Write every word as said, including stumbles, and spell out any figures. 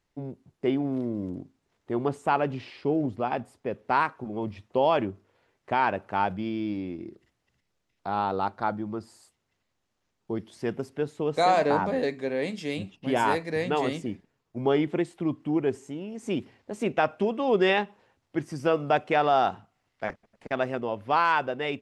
um, tem, um, tem uma sala de shows lá, de espetáculo, um auditório. Cara, cabe. Ah, lá cabe umas oitocentas pessoas Caramba, sentadas. é grande, Um hein? Mas é teatro. grande, Não, hein? assim, uma infraestrutura assim, sim. Assim, tá tudo, né, precisando daquela, daquela renovada, né?